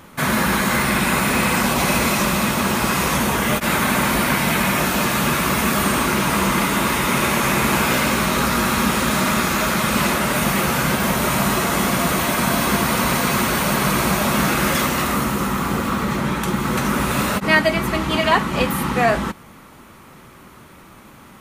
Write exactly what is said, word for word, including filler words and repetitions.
Now that it's been heated up, it's the